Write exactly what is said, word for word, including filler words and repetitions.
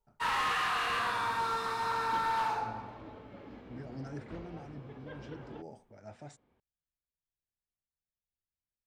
Mais on arrive quand même à aller manger dehors, quoi, la face.